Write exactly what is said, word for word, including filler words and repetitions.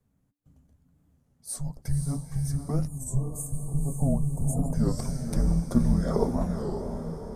Su actividad principal, su disciplina favorita es el teatro, que nunca lo dejaba.